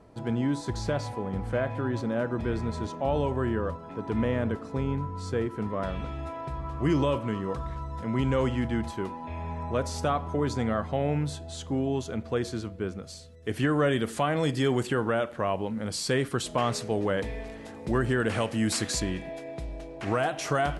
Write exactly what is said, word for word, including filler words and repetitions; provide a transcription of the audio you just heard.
has been used successfully in factories and agribusinesses all over Europe that demand a clean, safe environment. We love New York, and we know you do too. Let's stop poisoning our homes, schools, and places of business. If you're ready to finally deal with your rat problem in a safe, responsible way, we're here to help you succeed. rat trap